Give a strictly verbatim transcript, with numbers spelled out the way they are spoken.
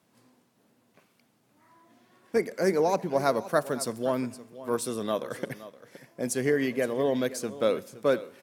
I think, I think a lot of people have a preference of one versus another. And so here you get a little mix of both. But